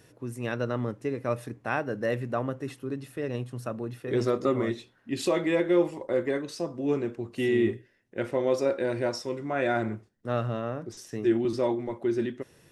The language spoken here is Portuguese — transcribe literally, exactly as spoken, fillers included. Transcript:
cozinhada na manteiga, aquela fritada, deve dar uma textura diferente, um sabor diferente pro bigode. Exatamente. E só agrega, o- agrega o sabor, né? Sim. Porque é a famosa é a reação de Maillard, né? Aham, sim. Você usa alguma coisa ali